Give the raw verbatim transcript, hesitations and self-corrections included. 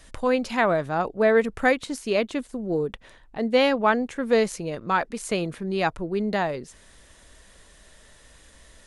point, however, where it approaches the edge of the wood, and there one traversing it might be seen from the upper windows.